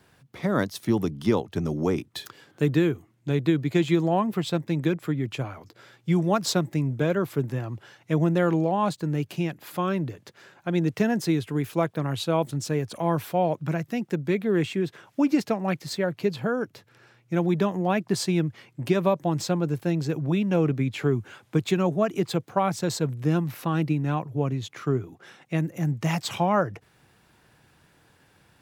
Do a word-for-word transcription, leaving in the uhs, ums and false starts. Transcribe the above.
Parents feel the guilt and the weight. They do. They do, because you long for something good for your child. You want something better for them, and when they're lost and they can't find it, I mean, the tendency is to reflect on ourselves and say it's our fault, but I think the bigger issue is we just don't like to see our kids hurt. You know, we don't like to see them give up on some of the things that we know to be true. But you know what? It's a process of them finding out what is true, and and that's hard.